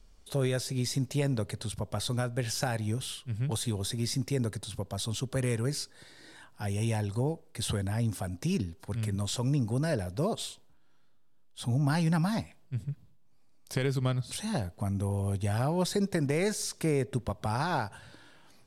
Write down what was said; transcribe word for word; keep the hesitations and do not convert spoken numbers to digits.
todavía seguís sintiendo que tus papás son adversarios, uh-huh. o si vos seguís sintiendo que tus papás son superhéroes, ahí hay algo que suena infantil, porque uh-huh. no son ninguna de las dos. Son un mae y una mae. Uh-huh. Seres humanos. O sea, cuando ya vos entendés que tu papá